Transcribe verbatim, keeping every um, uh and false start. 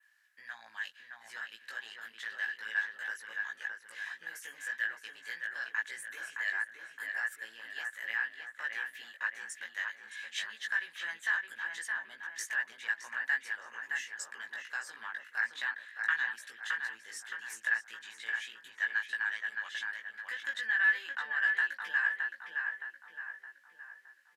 nouă mai, ziua victoriei în cel de-al doilea război mondial. Nu este însă deloc evident că acest deziderat, în caz că el este real, poate fi atins pe teren. Și nici care influența în acest moment strategia comandanților ruși, spune în tot cazul Marc Cancian, analistul Centrului de Studii Strategice și Internaționale din Washington. Cred că generalii au arătat clar, clar, clar, clar.